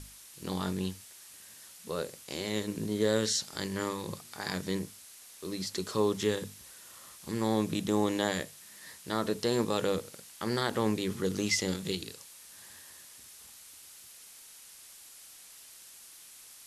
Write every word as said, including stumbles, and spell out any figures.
You know what I mean? But, and yes, I know I haven't released the code yet. I'm not going to be doing that. Now, the thing about it, I'm not going to be releasing a video.